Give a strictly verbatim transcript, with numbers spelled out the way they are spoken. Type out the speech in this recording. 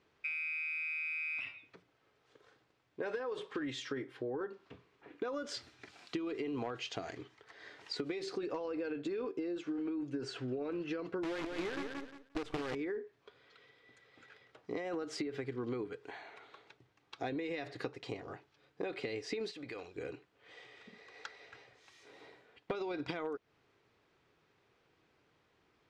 Now that was pretty straightforward. Now let's do it in march time. So basically all I got to do is remove this one jumper right here, this one right here, and let's see if I can remove it. I may have to cut the camera. Okay, seems to be going good. By the way, the power